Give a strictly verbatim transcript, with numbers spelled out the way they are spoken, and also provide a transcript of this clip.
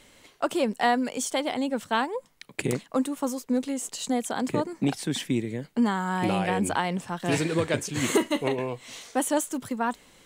Okay, ähm, ich stelle dir einige Fragen. Okay. Und du versuchst möglichst schnell zu antworten? Okay. Nicht zu schwierig, ja? Nein, Nein, ganz einfach. Wir sind immer ganz lieb. Oh, oh. Was hörst du privat?